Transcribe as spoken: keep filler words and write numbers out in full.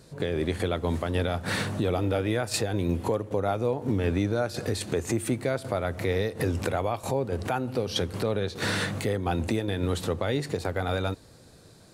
que dirige la compañera Yolanda Díaz, se han incorporado medidas específicas para que el trabajo de tantos sectores que mantienen nuestro país, que sacan adelante